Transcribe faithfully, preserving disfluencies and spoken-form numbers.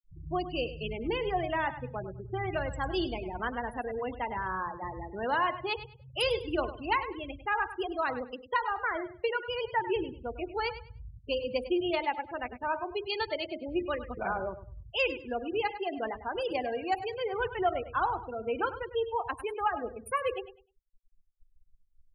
fue que en el medio de la H, cuando sucede lo de Sabrina y la mandan a hacer de vuelta la, la, la nueva H, él vio que alguien estaba haciendo algo que estaba mal, pero que él también hizo, que fue que decirle a la persona que estaba compitiendo tenés que subir por el costado. Claro. Él lo vivía haciendo, la familia lo vivía haciendo y de golpe lo ve a otro del otro equipo haciendo algo que sabe que